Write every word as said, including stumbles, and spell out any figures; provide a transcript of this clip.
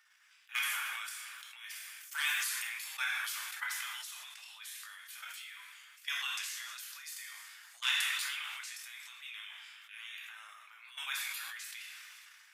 was my friends in class or friends that also want the Holy Spirit. So if you feel led to share this, please do. Let us know what you think. Let me know. And um, I'm always encouraged to be